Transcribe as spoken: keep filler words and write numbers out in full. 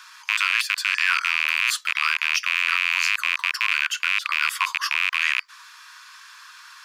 unterrichtete er im berufsbegleitenden Studiengang Musik- und Kulturmanagement an der Fachhochschule Bremen.